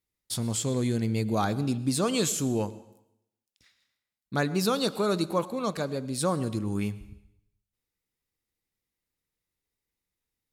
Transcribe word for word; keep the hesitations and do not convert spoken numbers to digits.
sono solo io nei miei guai. Quindi il bisogno è suo, ma il bisogno è quello di qualcuno che abbia bisogno di lui.